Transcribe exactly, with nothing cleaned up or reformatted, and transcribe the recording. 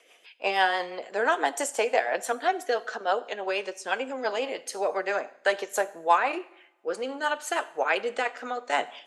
And they're not meant to stay there. And sometimes they'll come out in a way that's not even related to what we're doing. Like, it's like, why? Wasn't even that upset. Why did that come out then?